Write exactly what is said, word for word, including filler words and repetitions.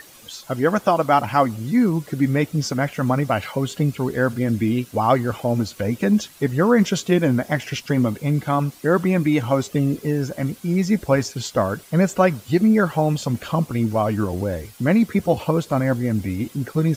Have you ever thought about how you could be making some extra money by hosting through Airbnb while your home is vacant? If you're interested in an extra stream of income, Airbnb hosting is an easy place to start, and it's like giving your home some company while you're away. Many people host on Airbnb, including